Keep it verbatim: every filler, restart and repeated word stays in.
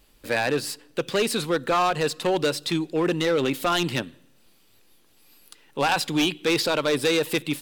at is the places where God has told us to ordinarily find him. Last week, based out of Isaiah fifty-four,